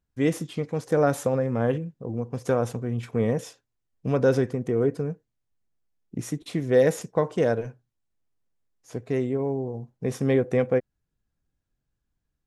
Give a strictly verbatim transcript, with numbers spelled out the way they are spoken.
ver se tinha constelação na imagem, alguma constelação que a gente conhece, uma das oitenta e oito, né? E se tivesse, qual que era? Só que aí eu, nesse meio tempo aí,